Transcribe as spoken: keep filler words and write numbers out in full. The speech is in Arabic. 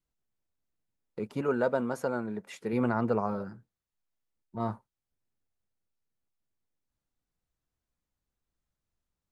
كيلو اللبن مثلا اللي بتشتريه من عند الع... اه.